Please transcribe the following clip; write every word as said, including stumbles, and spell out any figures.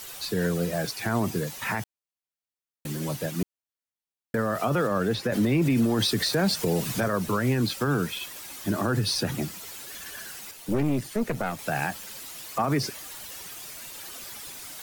necessarily as talented at packaging and what that means. There are other artists that may be more successful that are brands first and artists second. When you think about that, obviously,